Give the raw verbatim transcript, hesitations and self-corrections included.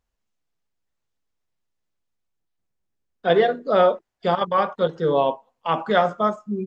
अरे यार, अ, क्या बात करते हो आप? आपके आसपास